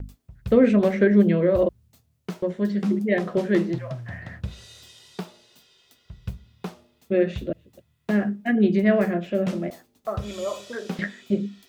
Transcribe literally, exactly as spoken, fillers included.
都是什么水煮牛肉、夫妻肺片、口水鸡爪。对，是的，是的。那那你今天晚上吃了什么呀？哦，你没有，就是你